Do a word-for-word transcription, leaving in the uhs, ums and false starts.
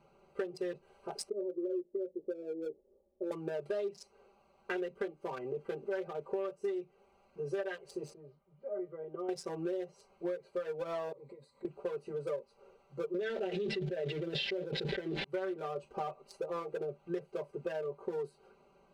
printed, still have low surface areas on their base, and they print fine. They print very high quality. The Z-axis is very, very nice on this, works very well, it gives good quality results. But without that heated bed, you're going to struggle to print very large parts that aren't going to lift off the bed or cause